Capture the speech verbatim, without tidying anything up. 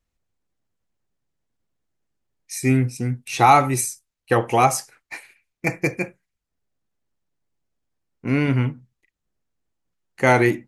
Sim, sim. Chaves, que é o clássico. Uhum. Cara,